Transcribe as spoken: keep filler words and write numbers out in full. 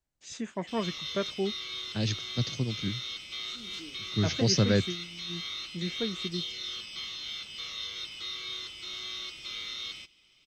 Si, franchement, j'écoute pas trop. Ah, j'écoute pas trop non plus. Donc, Après, je pense que ça va être... Des fois, il fait des...